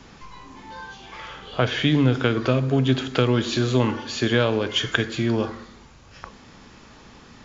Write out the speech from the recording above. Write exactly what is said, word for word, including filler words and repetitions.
афина когда будет второй сезон сериала чикатило